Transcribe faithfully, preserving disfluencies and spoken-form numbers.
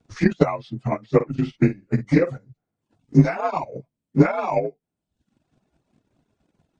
a few thousand times. That would just be a given. Now, now,